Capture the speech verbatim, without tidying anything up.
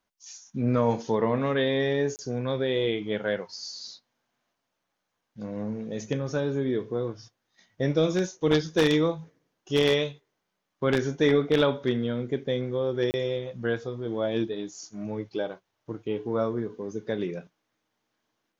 No, For Honor es uno de guerreros. No, es que no sabes de videojuegos. Entonces, por eso te digo que, por eso te digo que la opinión que tengo de Breath of the Wild es muy clara, porque he jugado videojuegos de calidad.